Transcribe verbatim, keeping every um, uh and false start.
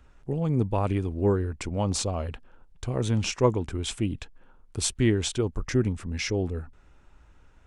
Rolling the body of the warrior to one side, Tarzan struggled to his feet, the spear still protruding from his shoulder.